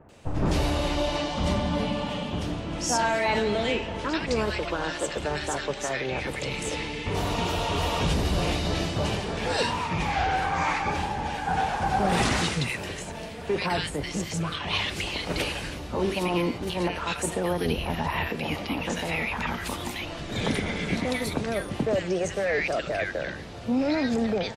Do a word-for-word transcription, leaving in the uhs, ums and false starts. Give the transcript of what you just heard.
Sorry, I'm late. How would you like a glass at the best apple cider you ever tasted? Because this is not a happy ending. Believing in even the possibility of a happy ending is a very powerful thing. She doesn't know good to be a serial killer character. Never knew.